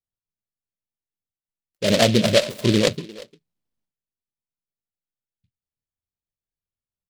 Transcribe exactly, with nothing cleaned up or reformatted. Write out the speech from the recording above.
يعني اقدم اداء دكتور دلوقتي.